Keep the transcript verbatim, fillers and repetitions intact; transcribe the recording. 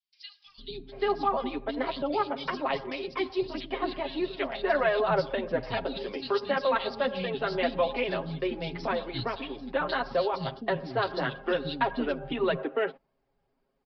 Still follow you, but not so much like me. And you wish guys got used to it. There are a lot of things that happen to me. For example, I have such things on mad volcanoes. They make fiery eruptions, though not so often. And sometimes burns after them feel like the burst.